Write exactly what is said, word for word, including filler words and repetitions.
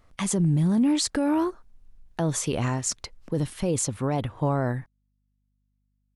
As a milliner's girl? Elsie asked, with a face of red horror.